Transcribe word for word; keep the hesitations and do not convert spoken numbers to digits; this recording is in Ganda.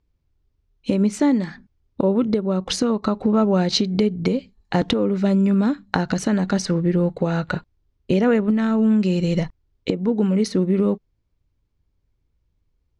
Emisana obudde bwa kusooka kuba bwa kiddedde ate oluvannyuma akasana kasuubirwa okwaka era bwe bunaawungeerera ebbugumu lisuubirwa